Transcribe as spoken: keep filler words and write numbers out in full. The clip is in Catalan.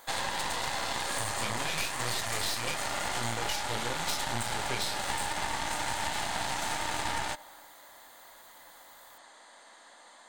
Afegeix desgraciat amb els collons contrapesa.